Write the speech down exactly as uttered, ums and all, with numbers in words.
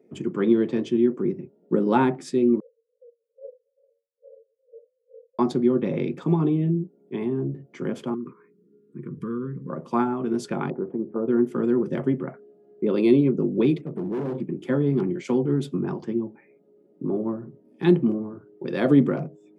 I want you to bring your attention to your breathing, relaxing thoughts of your day. Come on in and drift on by like a bird or a cloud in the sky, drifting further and further with every breath, feeling any of the weight of the world you've been carrying on your shoulders melting away more and more with every breath.